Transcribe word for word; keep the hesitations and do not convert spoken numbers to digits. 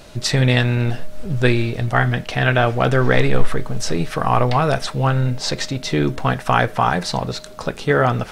Tune in the Environment Canada weather radio frequency for Ottawa. That's one sixty-two point five five. So I'll just click here on the